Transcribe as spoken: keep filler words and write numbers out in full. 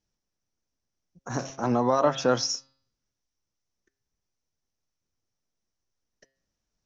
انا ما بعرفش ارسم.